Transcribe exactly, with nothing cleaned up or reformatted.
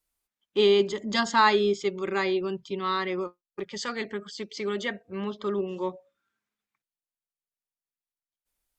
E gi- già sai se vorrai continuare, co- perché so che il percorso di psicologia è molto lungo.